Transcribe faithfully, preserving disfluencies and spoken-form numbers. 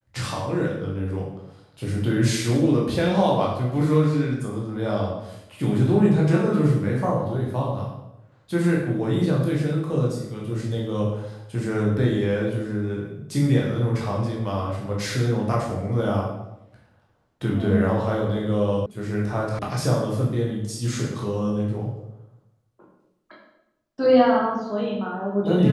常人的那种，就是对于食物的偏好吧，就不说是怎么怎么样，有些东西它真的就是没法往嘴里放的。就是我印象最深刻的几个，就是那个就是贝爷就是经典的那种场景嘛，什么吃那种大虫子呀，对不对？然后还有那个就是他大象的粪便里积水喝的那种。对呀，所以嘛，我就觉那你